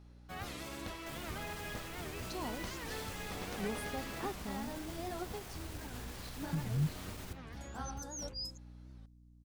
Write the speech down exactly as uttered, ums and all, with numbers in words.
Cześć, jestem Ata.